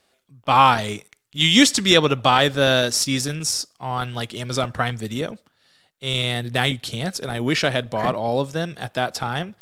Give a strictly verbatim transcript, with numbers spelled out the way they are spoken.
buy. You used to be able to buy the seasons on like Amazon Prime Video, and now you can't. And I wish I had bought all of them at that time.